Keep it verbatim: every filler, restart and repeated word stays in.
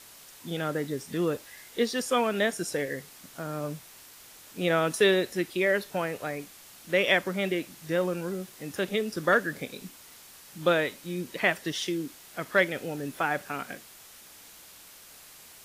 you know, they just do it. It's just so unnecessary. Um, you know, to, to Kiara's point, like, they apprehended Dylann Roof and took him to Burger King. But you have to shoot a pregnant woman five times.